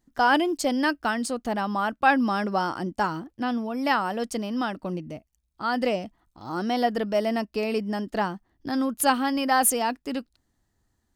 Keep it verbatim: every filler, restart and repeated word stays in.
ಕಾರನ್ ಚೆನ್ನಾಗ್ ಕಾಣ್ಸೋ ಥರ ಮಾರ್ಪಾಡ್ ಮಾಡ್ವ ಅಂತ ನಾನ್ ಒಳ್ಳೆ ಆಲೋಚನೆನ್ ಮಾಡ್ಕೊಂಡಿದ್ದೆ, ಆದ್ರೆ ಆಮೇಲ್ ಅದ್ರ್ ಬೆಲೆನ ಕೇಳಿದ್ ನಂತ್ರ ನನ್ ಉತ್ಸಾಹ ನಿರಾಸೆಯಾಗ್ ತಿರುಗ್ತು.